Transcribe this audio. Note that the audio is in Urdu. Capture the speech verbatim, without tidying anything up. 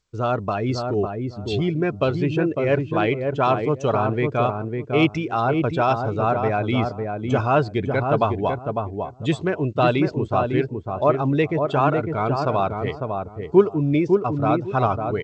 ہزار بائیس کو جھیل میں پرسیشن ایئر فلائٹ چار سو چورانوے کا اے ٹی آر پچاس ہزار بیالیس جہاز گر کر تباہ ہوا جس میں انتالیس مسافر اور عملے کے چار ارکان سوار تھے۔ کل انیس افراد ہلاک ہوئے۔